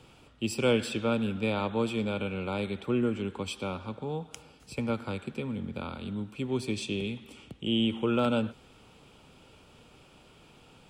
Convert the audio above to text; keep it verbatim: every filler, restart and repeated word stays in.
이스라엘 집안이 내 아버지의 나라를 나에게 돌려줄 것이다 하고 생각하였기 때문입니다. 이 무비보셋이 이 혼란한